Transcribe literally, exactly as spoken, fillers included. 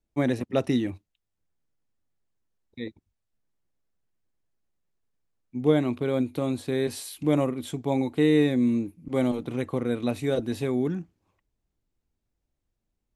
comer ese platillo. Ok. Bueno, pero entonces, bueno, re- supongo que, mm, bueno, recorrer la ciudad de Seúl.